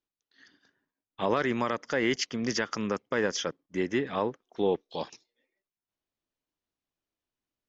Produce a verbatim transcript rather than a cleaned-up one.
Алар имаратка эч кимди жакындатпай жатышат, — деди ал Клоопко.